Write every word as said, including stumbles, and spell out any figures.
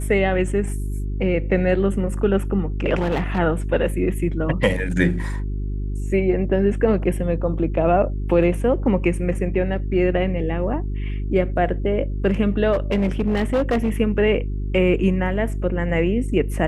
sé, a veces eh, tener los músculos como que relajados, por así decirlo. Sí. Sí, entonces como que se me complicaba por eso, como que me sentía una piedra en el agua. Y aparte, por ejemplo, en el gimnasio casi siempre eh, inhalas por la nariz y exhalas